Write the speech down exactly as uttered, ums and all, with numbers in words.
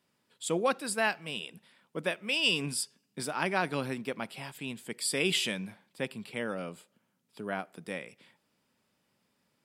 So what does that mean? What that means is that I got to go ahead and get my caffeine fixation taken care of throughout the day.